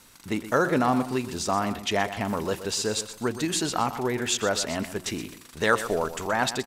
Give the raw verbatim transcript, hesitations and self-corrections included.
The ergonomically designed jackhammer lift assist reduces operator stress and fatigue, therefore drastically